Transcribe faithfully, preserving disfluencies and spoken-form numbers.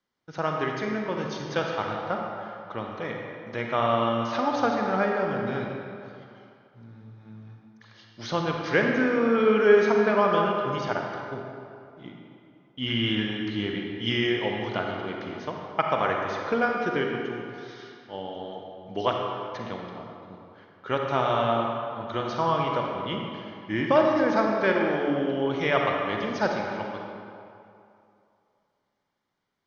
그 사람들이 찍는 거는 진짜 잘한다? 그런데 내가 상업 사진을 하려면은 음, 우선은 브랜드를 상대로 하면은 돈이 잘 안 들고 이, 일 비해 일 업무 난이도에 비해서 아까 말했듯이 클라이언트들도 좀 어, 뭐 같은 경우도 많고 그렇다 어, 그런 상황이다 보니 일반인을 상대로 해야 막 웨딩 사진 그런 거